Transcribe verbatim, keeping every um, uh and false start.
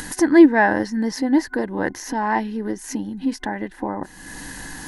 Instantly rose, and as soon as Goodwood saw he was seen, he started forward.